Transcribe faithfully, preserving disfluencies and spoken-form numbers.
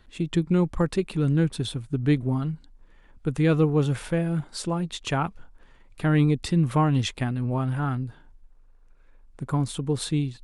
She took no particular notice of the big one, but the other was a fair, slight chap, carrying a tin varnish can in one hand. The constable ceased.